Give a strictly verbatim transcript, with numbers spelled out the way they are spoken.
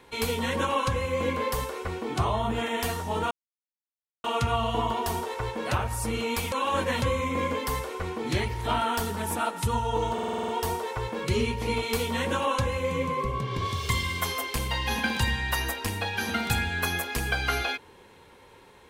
اینه داری نام خدا را درسی دادنی، یک قلب سبز و بیکینه داری.